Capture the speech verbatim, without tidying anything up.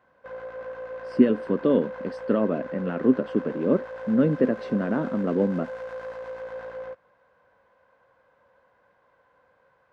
Si el fotó es troba en la ruta superior, no interaccionarà amb la bomba.